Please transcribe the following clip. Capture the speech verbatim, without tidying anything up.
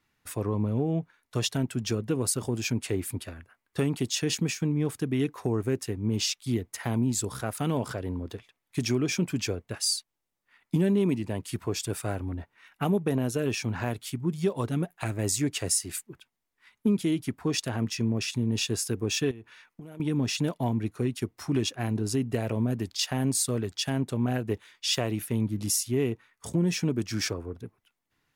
آلفا رومئو داشتن تو جاده واسه خودشون کیف می‌کردن تا اینکه چشمشون میفته به یک کوروت مشکی تمیز و خفن آخرین مدل که جلوشون تو جاده است. اینا نمیدیدن کی پشت فرمونه، اما به نظرشون هر کی بود یه آدم عوضی و کثیف بود. این که یکی پشت همچین ماشینی نشسته باشه، اونم یه ماشین آمریکایی که پولش اندازه درآمد چند سال چند تا مرد شریف انگلیسیه، خونشونو به جوش آورده بود.